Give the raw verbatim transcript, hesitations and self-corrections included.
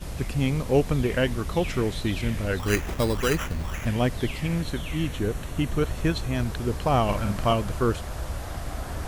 The king opened the agricultural season by a great celebration, and like the kings of Egypt, he put his hand to the plow and plowed the first